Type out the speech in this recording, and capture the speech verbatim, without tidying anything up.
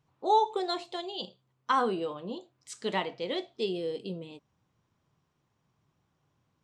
多くの人に合うように作られてるっていうイメージ。